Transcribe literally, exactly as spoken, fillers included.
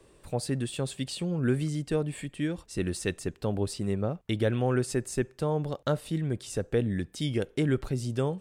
français de science-fiction, Le Visiteur du futur, c'est le sept septembre au cinéma. Également le sept septembre, un film qui s'appelle Le Tigre et le Président,